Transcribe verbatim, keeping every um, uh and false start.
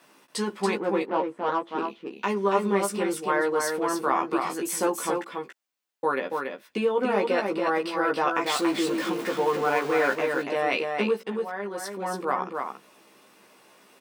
to the point where they felt slouchy. I love I my love Skims, Skims wireless, wireless form bra because it's so comfortable. Supportive. The older, the older I get, the more I care about actually being comfortable in what I wear every day. And with, and with wireless form bra.